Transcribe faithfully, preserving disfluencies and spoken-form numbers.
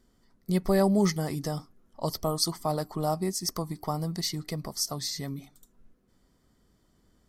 Nie po jałmużnę idę! Odparł zuchwale kulawiec i z powikłanym wysiłkiem powstał z ziemi.